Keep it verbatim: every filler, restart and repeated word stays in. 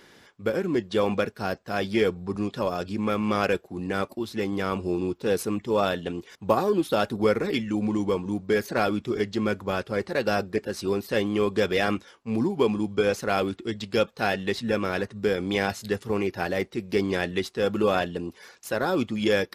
በእርምጃው በርካታ የቡድኑ ተዋጊ መማረኩና ቁስለኛም ሆኑ ተሰምተዋል። በአሁኑ ሰዓት ወራኢሉ ሙሉ በሙሉ በሰራዊቱ እጅ መግባቷ የተረጋገጠ ሲሆን ሰኞ ገበያ ሙሉ በሙሉ በሰራዊቱ እጅ ገብታለች ለማለት በሚያስደፍር ሁኔታ ላይ ትገኛለች ተብሏል። ሰራዊቱ